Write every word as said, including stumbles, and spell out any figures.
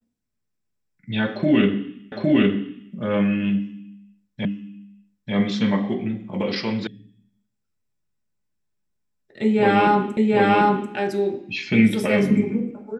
Ja, cool, cool. Ähm, ja, ja, müssen wir mal gucken, aber ist schon sehr, also, Ja, also also ich finde, ich das eher so ähm, modul.